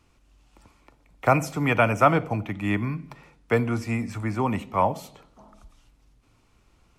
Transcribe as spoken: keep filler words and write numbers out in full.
Kannst du mir deine Sammelpunkte geben, wenn du sie sowieso nicht brauchst?